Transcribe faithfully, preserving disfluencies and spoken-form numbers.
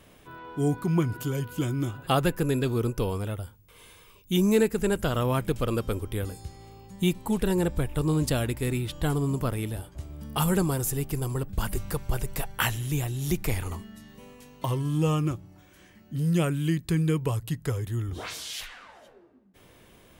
ഓക്ക് മനസ്സിലായിട്ടില്ല. അതൊക്കെ നിന്റെ വെറും തോന്നലടാ. ഇങ്ങനെയൊക്കെ തന്നെ തറവാട്ട് പിറന്ന പെൺകുട്ടികള് ഇക്കൂട്ടരങ്ങനെ പെട്ടെന്നൊന്നും ചാടിക്കയറി ഇഷ്ടമാണെന്നൊന്നും പറയില്ല. അവരുടെ മനസ്സിലേക്ക് നമ്മൾ പതുക്കെ പതുക്കെ അള്ളി അള്ളി കയറണം. അല്ലാന ഇനി അള്ളിട്ടെന്നെ ബാക്കി കാര്യമുള്ളൂ.